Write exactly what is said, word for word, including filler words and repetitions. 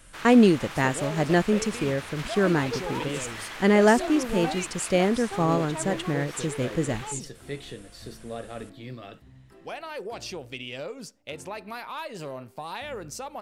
I knew that Basil had nothing to fear from pure-minded readers, and I left these pages to stand or fall on such merits as they possess. It's a fiction, it's just light-hearted humor. When I watch your videos, it's like my eyes are on fire and someone